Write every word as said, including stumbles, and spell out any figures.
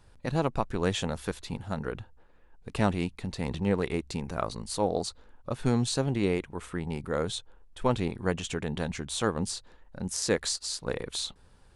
It had a population of fifteen hundred. The county contained nearly eighteen thousand souls, of whom seventy-eight were free Negroes, twenty registered indentured servants, and six slaves.